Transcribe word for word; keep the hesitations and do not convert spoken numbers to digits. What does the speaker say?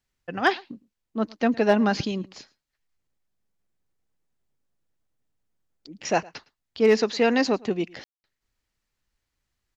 ¿No ves? No te tengo que dar más hints. Exacto. ¿Quieres opciones o te ubicas?